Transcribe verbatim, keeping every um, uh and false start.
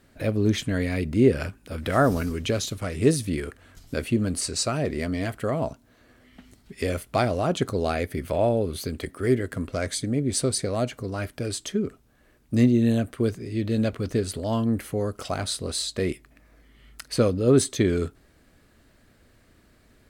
evolutionary idea of Darwin would justify his view of human society. I mean, after all, if biological life evolves into greater complexity, maybe sociological life does too. And then you'd end up with you'd end up with his longed-for classless state. So those two